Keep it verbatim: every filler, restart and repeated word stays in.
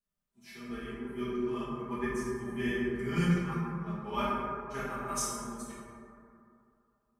puxando aí o cabelo de lã para poder desenvolver grande relatório de adaptação